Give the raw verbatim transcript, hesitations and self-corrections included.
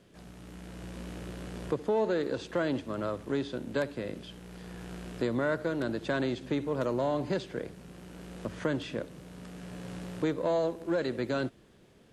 Before the estrangement of recent decades, the American and the Chinese people had a long history of friendship. We've already begun